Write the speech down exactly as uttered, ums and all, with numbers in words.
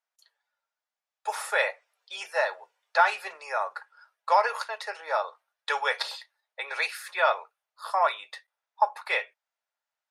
Bwffe, iddew, daufiniog, goruwchnaturiol, dywyll, enghreifftiol, choed, hopcyn.